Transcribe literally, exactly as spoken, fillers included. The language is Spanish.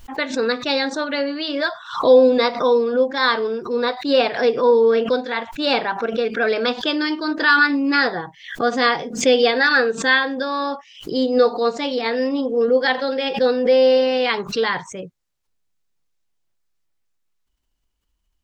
personas que hayan sobrevivido o una o un lugar, un- una tierra eh, o encontrar tierra, porque el problema es que no encontraban nada, o sea, seguían avanzando y no conseguían ningún lugar donde donde anclarse.